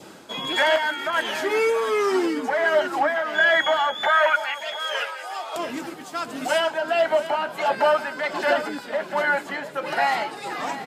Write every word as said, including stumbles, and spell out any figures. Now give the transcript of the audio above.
They are not cheap. Where, where Labour opposes, where the Labour Party opposes eviction if we refuse to pay.